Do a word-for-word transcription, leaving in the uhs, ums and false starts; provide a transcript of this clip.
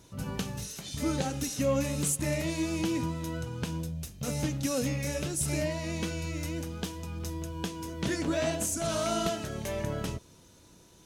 But I think you're here to stay. I think you're here to stay. Big red sun.